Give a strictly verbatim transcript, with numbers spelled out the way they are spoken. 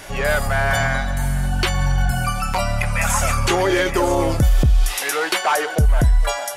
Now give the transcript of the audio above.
Yeah, man. Doe je doen. Je leuk taai voor mij.